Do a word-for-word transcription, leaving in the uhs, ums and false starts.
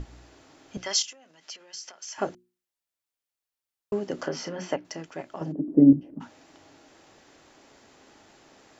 Industrial and material stocks held the consumer sector dragged on the benchmark.